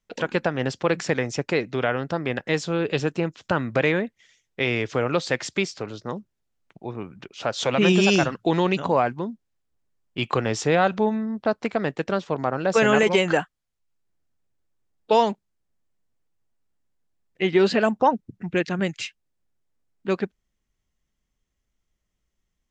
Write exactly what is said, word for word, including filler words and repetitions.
Otra que también es por excelencia que duraron también eso, ese tiempo tan breve, eh, fueron los Sex Pistols, ¿no? O, o sea, solamente sacaron Sí, un único no, álbum y con ese álbum prácticamente transformaron la fueron escena rock. leyenda. Punk, ellos eran punk completamente. Lo que